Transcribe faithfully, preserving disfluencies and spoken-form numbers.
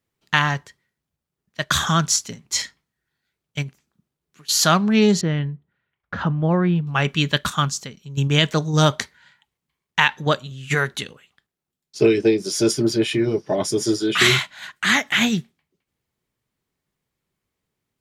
at the constant. And for some reason, Komori might be the constant. And you may have to look at what you're doing. So you think it's a systems issue, a processes issue? I, I